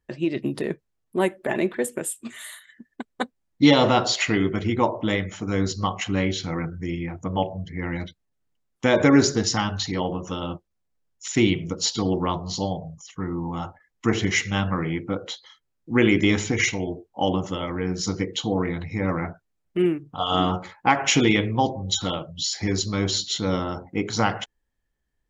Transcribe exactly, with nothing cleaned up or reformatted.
that he didn't do, like banning Christmas. Yeah, that's true, but he got blamed for those much later in the uh, the modern period. There, there is this anti-Oliver theme that still runs on through uh, British memory, but really the official Oliver is a Victorian hero. Mm. Uh, actually, in modern terms, his most uh, exact